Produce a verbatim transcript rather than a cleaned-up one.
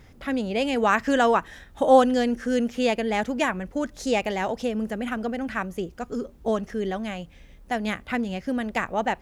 ทำอย่างนี้ได้ไงวะคือเราอะโอนเงินคืนเคลียร์กันแล้วทุกอย่างมันพูดเคลียร์กันแล้วโอเคมึงจะไม่ทำก็ไม่ต้องทำสิก็คือโอนคืนแล้วไงแต่เนี่ยทำอย่างเงี้ยคือมันกะว่าแบบ